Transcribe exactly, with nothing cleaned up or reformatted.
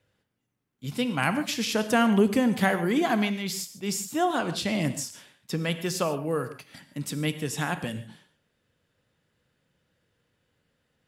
You think Mavericks should shut down Luka and Kyrie? I mean, they, they still have a chance to make this all work and to make this happen.